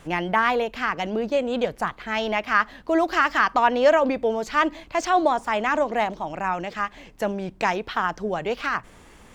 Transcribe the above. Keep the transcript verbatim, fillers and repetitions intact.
งั้นได้เลยค่ะกันมื้อเย็นนี้เดี๋ยวจัดให้นะคะคุณลูกค้าค่ะตอนนี้เรามีโปรโมชั่นถ้าเช่ามอไซค์หน้าโรงแรมของเรานะคะจะมีไกด์พาทัวร์ด้วยค่ะ